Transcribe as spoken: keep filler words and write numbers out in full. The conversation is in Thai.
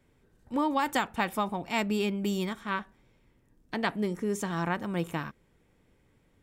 เมื่อวัดจากแพลตฟอร์มของ Airbnb นะคะอันดับหนึ่งคือสหรัฐอเมริกา